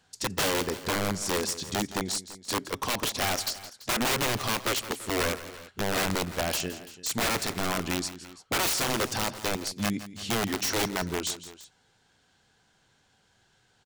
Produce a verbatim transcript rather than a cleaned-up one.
today that don't exist to do things, to accomplish tasks that have never been accomplished before in a random fashion, smarter technologies. What are some of the top things you hear your trade members